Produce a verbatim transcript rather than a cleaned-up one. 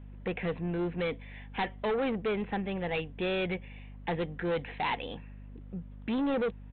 because movement had always been something that I did as a good fatty. Being able